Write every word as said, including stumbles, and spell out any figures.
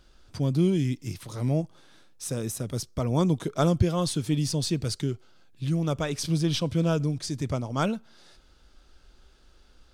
Point deux, et, et vraiment, ça, ça passe pas loin. Donc Alain Perrin se fait licencier parce que Lyon n'a pas explosé le championnat, donc c'était pas normal.